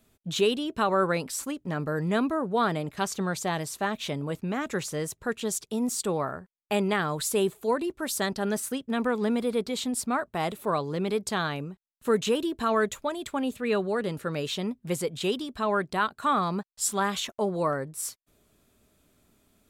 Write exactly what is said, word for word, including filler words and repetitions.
J D Power ranks Sleep Number number one in customer satisfaction with mattresses purchased in-store. And now save forty percent on the Sleep Number Limited Edition Smart Bed for a limited time. For J D Power twenty twenty-three award information, visit j d power dot com slash awards.